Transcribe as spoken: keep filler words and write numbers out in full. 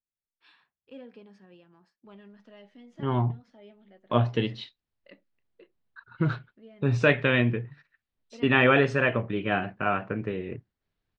Era el que no sabíamos. Bueno, en nuestra defensa No, no sabíamos la traducción. ostrich. Bien. Exactamente. Era Sí, no, igual esa era entonces, complicada, estaba bastante.